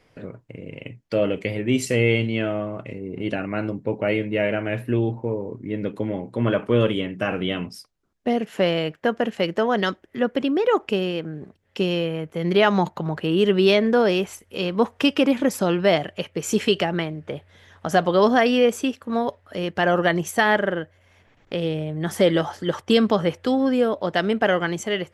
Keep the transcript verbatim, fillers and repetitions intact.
eh, todo lo que es el diseño, eh, ir armando un poco ahí un diagrama de flujo, viendo cómo, cómo la puedo orientar, digamos. Perfecto, perfecto. Bueno, lo primero que, mm, que tendríamos como que ir viendo es eh, vos qué querés resolver específicamente. O sea, porque vos ahí decís como eh, para organizar, eh, no sé, los, los tiempos de estudio o también para organizar el